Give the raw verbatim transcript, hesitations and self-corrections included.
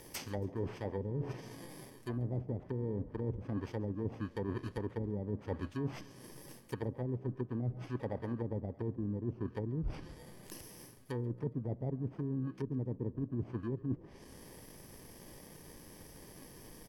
λαϊκές αγορές. Και με βάση αυτό προώθησαν τις αλλαγές του περιφέρειου εδώ της Αττικής και προκάλεσε και την αύξηση κατά πενήντα τοις εκατό του ημερήσιου τέλους και την κατάργηση και τη μετατροπή της διεύθυνσης